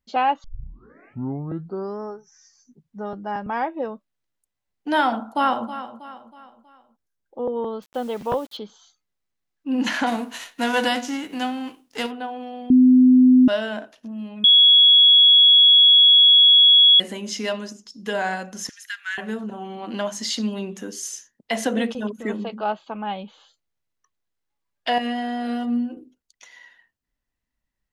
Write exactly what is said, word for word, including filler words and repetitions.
Já Filme dos do, da Marvel, Não, qual? os Thunderbolts. Não, na verdade, não, eu não um presente, digamos, da, dos filmes da Marvel, não, não assisti muitos. É sobre E o o que que é o que você filme? gosta mais? Ahn,